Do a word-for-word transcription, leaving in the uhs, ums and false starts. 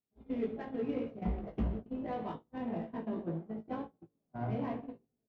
是三个月前曾经在网上看到过您的消息，没来